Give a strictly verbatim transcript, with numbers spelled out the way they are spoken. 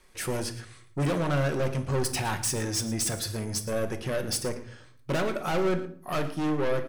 which was, we don't want to like impose taxes and these types of things, the the carrot and the stick. But I would I would argue or